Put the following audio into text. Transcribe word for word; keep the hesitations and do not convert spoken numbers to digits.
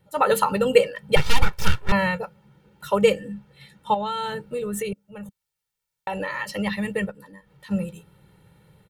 เจ้าบ่าวเจ้าสาวไม่ต้องเด่นอะอยากให้มาแบบเขาเด่นเพราะว่าไม่รู้สิมันกันนะฉันอยากให้มันเป็นแบบนั้นนะทำไงดี